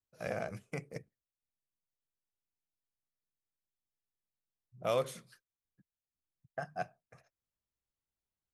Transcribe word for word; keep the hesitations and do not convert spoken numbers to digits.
يعني. اهو.